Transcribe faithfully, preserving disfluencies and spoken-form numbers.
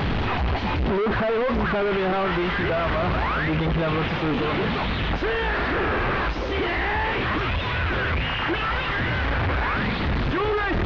Look, I hope sabi niya ako din sila ba? Magiging sila mo sa tuto.